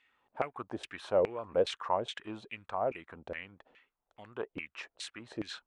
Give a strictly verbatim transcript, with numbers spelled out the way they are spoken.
How could this be so unless Christ is entirely contained under each species?